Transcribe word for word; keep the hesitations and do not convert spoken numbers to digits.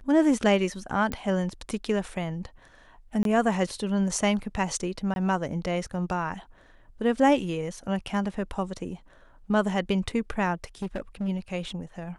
One of these ladies was Aunt Helen's particular friend, and the other had stood in the same capacity to my mother in days gone by, but of late years, on account of her poverty, mother had been too proud to keep up communication with her.